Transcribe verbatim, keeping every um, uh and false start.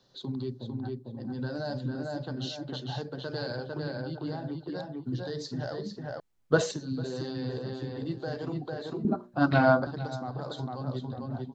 مقسوم جدا مقسوم جدا لان انا في المزيكا مش مش بحب اتابع اتابع كل يعني كده مش دايس فيها قوي بس ال- في الجديد بقى غيره ام كلثوم انا بحب اسمع بقى سلطان جدا.